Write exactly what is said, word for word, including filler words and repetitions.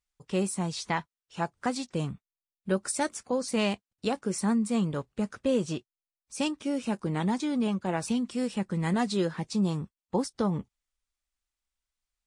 掲載した百科事典。ろくさつ構成、約さんぜんろっぴゃくページ。せんきゅうひゃくななじゅうねんからせんきゅうひゃくななじゅうはちねん、ボストン。